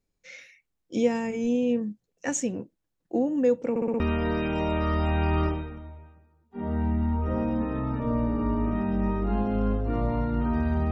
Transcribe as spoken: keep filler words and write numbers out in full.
E aí, assim, o meu problema.